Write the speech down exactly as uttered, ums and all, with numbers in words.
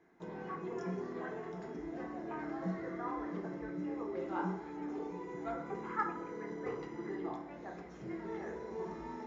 是吧？是不是他的一个 relate 一个 thing of his future